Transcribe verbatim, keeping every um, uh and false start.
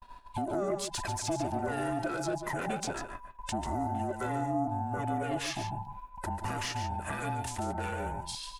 You ought to consider the world as a creditor, to whom you owe moderation, compassion, and forbearance.